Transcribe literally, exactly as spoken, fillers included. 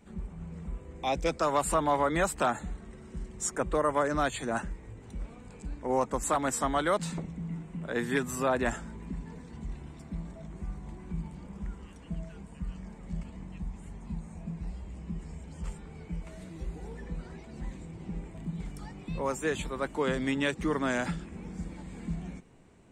от этого самого места, с которого и начали. Вот тот самый самолет, вид сзади. Вот здесь что-то такое миниатюрное